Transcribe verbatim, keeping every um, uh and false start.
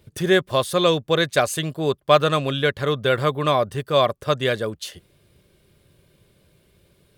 ଏଥିରେ ଫସଲ ଉପରେ ଚାଷୀଙ୍କୁ ଉତ୍ପାଦନ ମୂଲ୍ୟଠାରୁ ଦେଢ଼ଗୁଣ ଅଧିକ ଅର୍ଥ ଦିଆଯାଉଛି ।